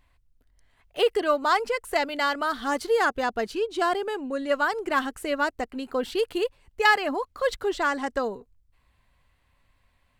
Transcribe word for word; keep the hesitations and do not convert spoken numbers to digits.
એક રોમાંચક સેમિનારમાં હાજરી આપ્યા પછી જ્યારે મેં મૂલ્યવાન ગ્રાહક સેવા તકનીકો શીખી ત્યારે હું ખુશખુશાલ હતો.